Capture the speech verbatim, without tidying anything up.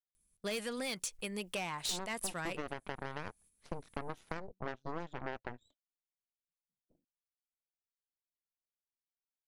Lay the lint in the gash. That's right.